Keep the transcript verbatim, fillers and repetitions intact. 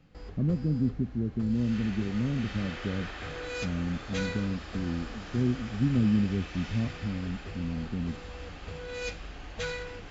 I'm not going to do situation more. I'm going to get a nine to five job, and I'm going to go do my university part time, and I'm going to